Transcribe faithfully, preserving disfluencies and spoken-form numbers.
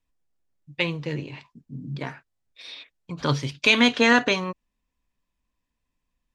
veinte días, ya. Entonces, ¿qué me queda pendiente?